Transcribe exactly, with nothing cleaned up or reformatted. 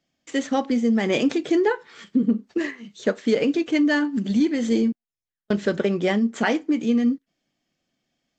Das Hobby sind meine Enkelkinder. Ich habe vier Enkelkinder, liebe sie und verbringe gern Zeit mit ihnen.